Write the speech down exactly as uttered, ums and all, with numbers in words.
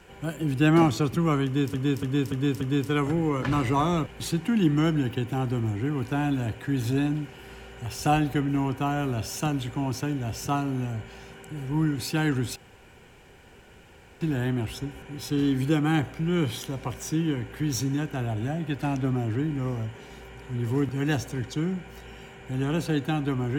Bien, évidemment, on se retrouve avec des, des, des, des, des travaux euh, majeurs. C'est tous les meubles qui ont été endommagés, autant la cuisine, la salle communautaire, la salle du conseil, la salle euh, où le siège aussi. La M R C. C'est évidemment plus la partie euh, cuisinette à l'arrière qui est endommagée là, euh, au niveau de la structure. Mais le reste a été endommagé.